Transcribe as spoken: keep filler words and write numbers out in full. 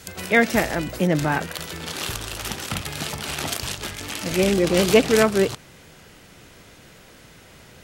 airtight in a bag. Again, we're going to get rid of it.